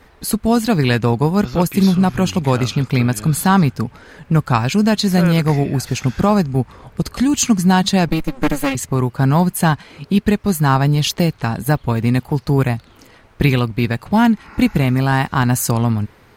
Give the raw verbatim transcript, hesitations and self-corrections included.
su pozdravile dogovor postignut na prošlogodišnjem klimatskom samitu, no kažu da će za njegovu uspješnu provedbu od ključnog značaja biti brza isporuka novca i prepoznavanje šteta za pojedine kulture. Prilog Bive Kwan pripremila je Ana Solomon.